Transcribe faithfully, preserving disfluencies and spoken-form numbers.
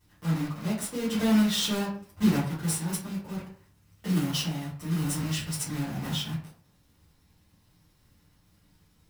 Vannak a backstage-ben, és mi rakjuk össze azt, amikor Lia saját lézer és fesztivál előadását